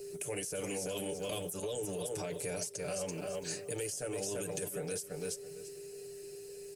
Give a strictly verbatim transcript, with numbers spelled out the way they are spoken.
twenty-seven level of the Lone Wolf podcast. Um, um, it may sound a little bit different. This, this.